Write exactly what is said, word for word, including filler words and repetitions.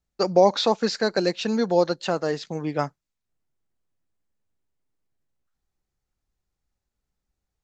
तो box office का collection भी बहुत अच्छा था इस मूवी का।